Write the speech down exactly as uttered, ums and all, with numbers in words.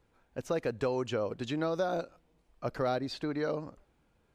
It's like a dojo. Did you know that? A karate studio?